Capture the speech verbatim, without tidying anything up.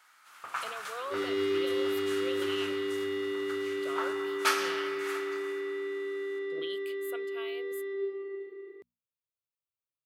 In a world that feels really dark and bleak sometimes,